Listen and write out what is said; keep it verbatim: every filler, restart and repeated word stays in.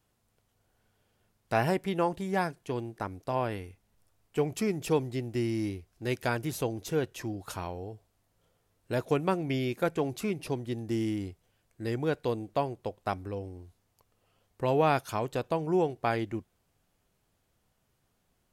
แต่ให้พี่น้องที่ยากจนต่ำต้อยจงชื่นชมยินดีในการที่ทรงเชิดชูเขาและคนมั่งมีก็จงชื่นชมยินดีในเมื่อตนต้องตกต่ำลงเพราะว่าเขาจะต้องล่วงไปดุจ